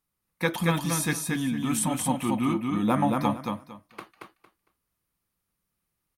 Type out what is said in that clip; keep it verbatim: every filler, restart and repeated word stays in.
quatre-vingt-dix-sept mille deux cent trente-deux Le Lamentin.